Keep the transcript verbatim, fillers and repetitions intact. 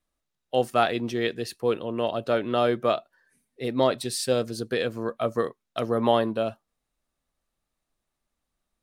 of that injury at this point or not, I don't know, but it might just serve as a bit of a, of a, a reminder.